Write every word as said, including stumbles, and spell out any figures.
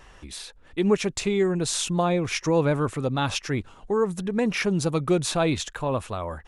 in which a tear and a smile strove ever for the mastery, were of the dimensions of a good-sized cauliflower,